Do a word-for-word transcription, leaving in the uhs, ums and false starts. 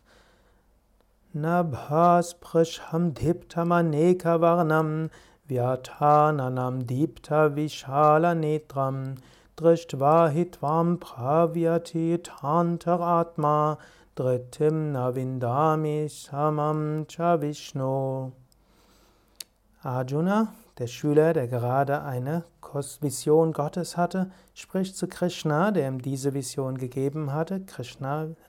Nabhasphrisham diptamaneka varnam vyathananam dipta vishala netram drishtva hitvam pravyati tantaratma dritim navindami samam cha Vishnu. Arjuna, der Schüler, der gerade eine Vision Gottes hatte, spricht zu Krishna, der ihm diese Vision gegeben hatte. Krishna